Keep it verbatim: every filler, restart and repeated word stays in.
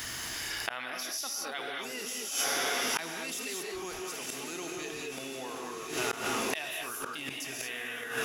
Um, that's just something that I wish, I wish they would put just a little bit more um, effort into their